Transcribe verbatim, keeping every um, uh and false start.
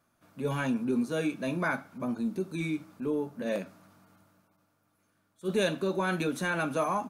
điều hành đường dây đánh bạc bằng hình thức ghi lô đề. Số tiền cơ quan điều tra làm rõ